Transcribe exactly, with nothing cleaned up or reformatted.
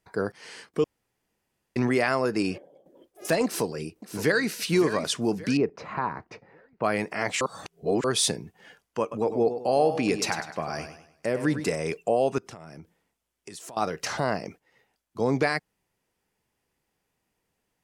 But in reality, thankfully, very few of us will be attacked by an actual person. But what we'll all be attacked by every day, all the time, is Father Time. Going back